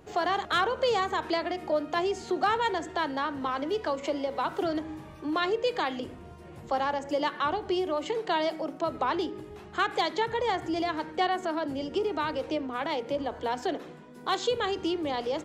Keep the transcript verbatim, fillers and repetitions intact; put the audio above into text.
फरार आरोपी यास आपल्याकडे कोणताही सुगावा नसताना मानवी कौशल्य वापरून माहिती काढली। फरार असलेला आरोपी रोशन काळे उर्फ बाली हा त्याच्याकडे असलेल्या हत्यारासह निलगिरी बाग येथे म्हाडा येथे लपला असून अशी माहिती मिळाली।